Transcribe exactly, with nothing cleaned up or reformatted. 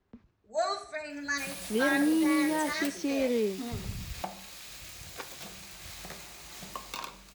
верни меня все серии.